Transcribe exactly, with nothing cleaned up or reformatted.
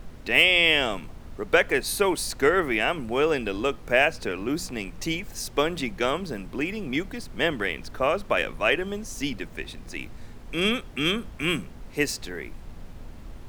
Damn! Rebecca is so scurvy I'm willing to look past her loosening teeth, spongy gums, and bleeding mucous membranes caused by a vitamin C deficiency. Mm-mm-mm. History.